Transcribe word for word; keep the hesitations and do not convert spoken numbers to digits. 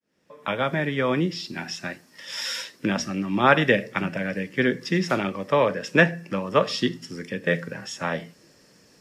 崇めるようにしなさい。皆さんの周りであなたができる小さなことをですね、どうぞし続けてください。